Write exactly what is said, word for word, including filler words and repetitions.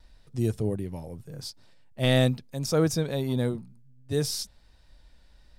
the authority of all of this. And and so it's, a, you know, this